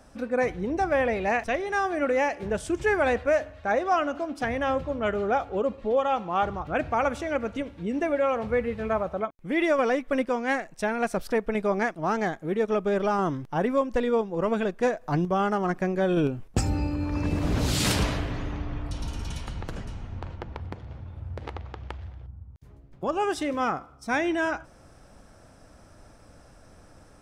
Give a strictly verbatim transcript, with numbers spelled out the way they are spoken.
இருக்கிற இந்த வேளையில சைனாவினுடைய இந்த சுற்றி வளைப்பு தைவானுக்கும் சைனாவுக்கும் நடுவுல ஒரு போரா மாறுமா, மாதிரி பல விஷயங்களை பத்தியும் இந்த வீடியோல ரொம்ப டீடைலா பார்த்தலாம். வீடியோவை லைக் பண்ணிக்கோங்க, சேனலை சப்ஸ்கிரைப் பண்ணிக்கோங்க. வாங்க வீடியோக்குள்ள போயிடலாம். அறிவோம் தெளிவோம் உறவுகளுக்கு அன்பான வணக்கங்கள். முதல் விஷயமா சைனா